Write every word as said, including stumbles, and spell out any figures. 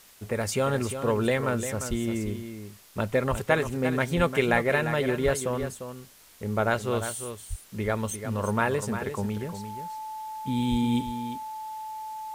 alteraciones, los problemas así materno-fetales. Me imagino que la gran mayoría son embarazos, digamos, normales, entre comillas. Y